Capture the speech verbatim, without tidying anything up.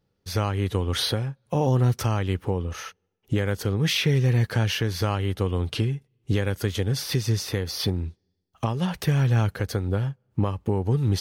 Zahid olursa o ona talip olur. Yaratılmış şeylere karşı zahid olun ki yaratıcınız sizi sevsin. Allah Teala katında mahbubun